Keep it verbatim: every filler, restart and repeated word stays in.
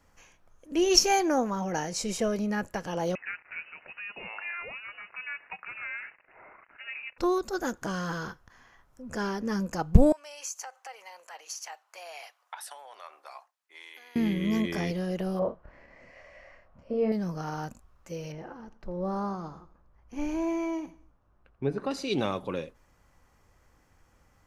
リー・シェンロンはほら首相になったからよ。弟だかがなんか亡命しちゃったりなんたりしちゃって、あ、そうなんだ。うん、なんかいろいろっていうのがあって、あとはえー、難しいなこれ。